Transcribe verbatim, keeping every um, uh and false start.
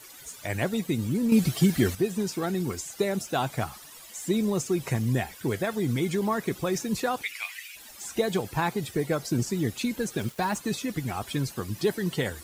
and everything you need to keep your business running with Stamps dot com. Seamlessly connect with every major marketplace and shopping cart. Schedule package pickups and see your cheapest and fastest shipping options from different carriers.